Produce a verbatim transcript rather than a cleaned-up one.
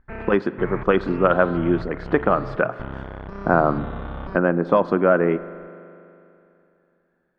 place it different places without having to use like stick-on stuff. Um, and then it's also got a